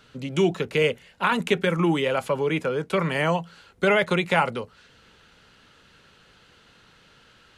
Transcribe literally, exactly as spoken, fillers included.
di Duke, che anche per lui è la favorita del torneo. Però ecco Riccardo,